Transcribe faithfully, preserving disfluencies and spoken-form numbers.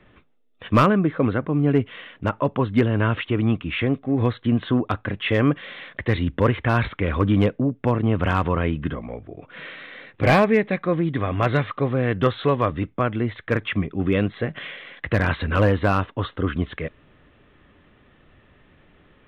Málem bychom zapomněli na opozdělé návštěvníky šenků, hostinců a krčem, kteří po rychtářské hodině úporně vrávorají k domovu. Právě takoví dva mazavkové doslova vypadli z krčmy u Věnce, která se nalézá v Ostrožnické